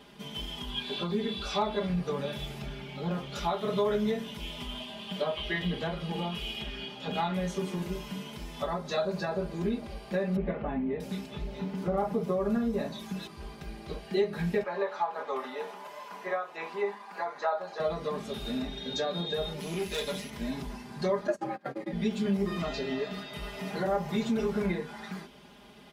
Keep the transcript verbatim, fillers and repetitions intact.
तो कभी भी खा कर नहीं दौड़े। अगर आप खा कर दौड़ेंगे तो आपके पेट में दर्द होगा, थकान महसूस होगी और आप ज़्यादा से ज़्यादा दूरी तय नहीं कर पाएंगे। अगर आपको दौड़ना ही है तो एक घंटे पहले खा कर दौड़िए, फिर आप देखिए कि आप ज़्यादा से ज़्यादा दौड़ सकते हैं, ज़्यादा से ज़्यादा दूरी तय कर सकते हैं। दौड़ते समय कभी बीच में नहीं रुकना चाहिए। अगर आप बीच में रुकेंगे